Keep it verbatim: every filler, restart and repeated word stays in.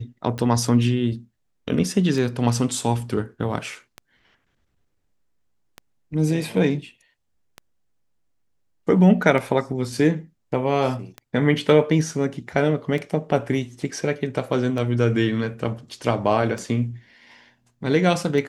automação de. Eu nem sei dizer, automação de software, eu acho. Mas é isso aí. Realmente. Foi bom, cara, falar com você. Tava. Sim. Realmente tava pensando aqui, caramba, como é que tá o Patrick? O que que será que ele tá fazendo na vida dele, né? Tra- De trabalho, assim. Mas legal saber